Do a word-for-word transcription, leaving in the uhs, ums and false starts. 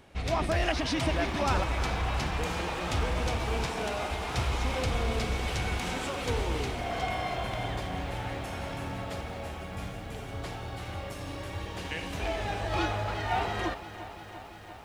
Raphaël a cherché cette victoire.